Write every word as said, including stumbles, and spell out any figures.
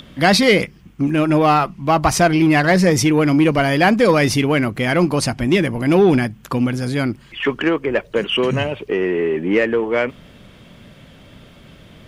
Galle no, no va, va a pasar línea recta y decir, bueno, miro para adelante, o va a decir, bueno, quedaron cosas pendientes, porque no hubo una conversación. Yo creo que las personas eh, dialogan